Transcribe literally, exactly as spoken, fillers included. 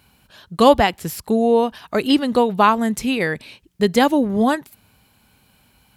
go back to school, or even go volunteer. The devil wants